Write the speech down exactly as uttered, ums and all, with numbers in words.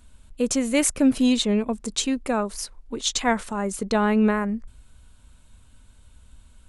It is this confusion of the two gulfs which terrifies the dying man.